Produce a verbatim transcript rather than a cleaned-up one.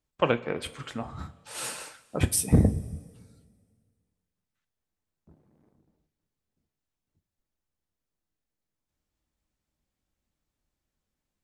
Paraquedas, porque não? Acho que sim.